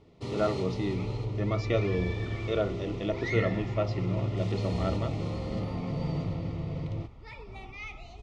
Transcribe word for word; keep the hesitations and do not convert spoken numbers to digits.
Era algo así demasiado, era, el, el acceso era muy fácil, ¿no? El acceso a un arma.